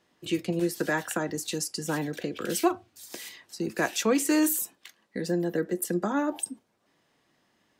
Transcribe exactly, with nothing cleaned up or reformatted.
You can use the back side as just designer paper as well. So you've got choices. Here's another bits and bobs.